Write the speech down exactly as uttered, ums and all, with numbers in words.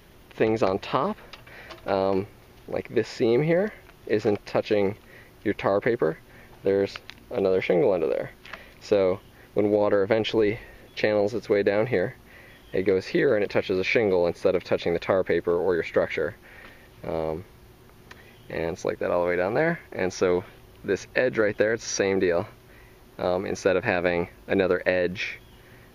things on top. Um, like this seam here isn't touching your tar paper. There's another shingle under there. So when water eventually channels its way down here, it goes here and it touches a shingle instead of touching the tar paper or your structure. Um, and it's like that all the way down there. And so this edge right there, it's the same deal. Um, instead of having another edge